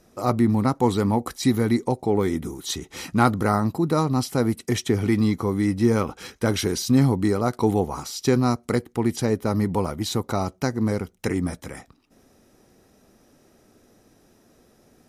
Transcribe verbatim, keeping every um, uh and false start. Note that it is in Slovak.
aby mu na pozemok civeli okolo idúci. Nad bránku dal nastaviť ešte hliníkový diel, takže snehobiela kovová stena pred policajtami bola vysoká takmer tri metre.